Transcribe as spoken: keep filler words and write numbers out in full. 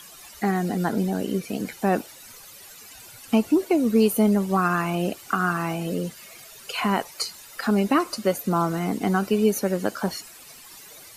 um, and let me know what you think. But I think the reason why I kept coming back to this moment, and I'll give you sort of the cliff